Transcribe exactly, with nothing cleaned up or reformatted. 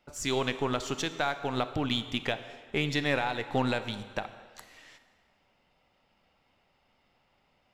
con la società, con la politica e in generale con la vita.